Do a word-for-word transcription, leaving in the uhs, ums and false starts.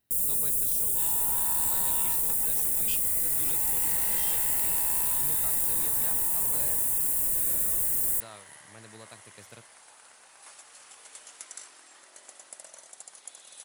Подобається, що в мене вийшло те, що вийшло. Це дуже схоже на те, що я хотів. Не так це уявляв, але е, да, в мене була тактика і стратегія.